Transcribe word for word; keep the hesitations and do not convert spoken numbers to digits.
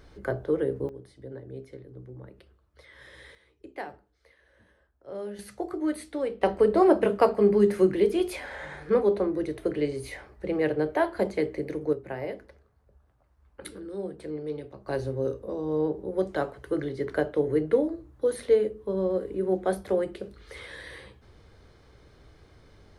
которые вы вот себе наметили на бумаге. Итак, сколько будет стоить такой дом? Во-первых, как он будет выглядеть? Ну вот он будет выглядеть примерно так, хотя это и другой проект. Но, тем не менее, показываю. Вот так вот выглядит готовый дом после его постройки.